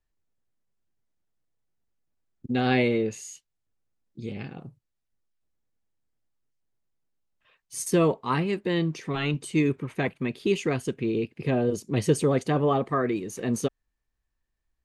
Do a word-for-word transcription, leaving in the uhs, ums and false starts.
Nice. Yeah. So I have been trying to perfect my quiche recipe because my sister likes to have a lot of parties. And so